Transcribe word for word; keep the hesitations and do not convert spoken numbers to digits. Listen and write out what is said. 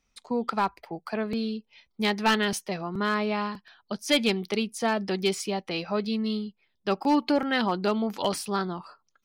kvapku krvi dňa dvanásteho mája od sedem tridsať do desať hodiny do kultúrneho domu v Oslanoch.